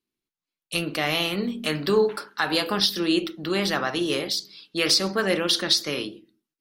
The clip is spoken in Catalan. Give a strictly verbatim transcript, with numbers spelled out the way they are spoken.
En Caen, el duc havia construït dues abadies i el seu poderós castell.